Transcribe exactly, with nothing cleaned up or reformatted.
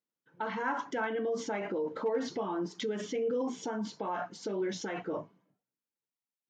A half-dynamo cycle corresponds to a single sunspot solar cycle.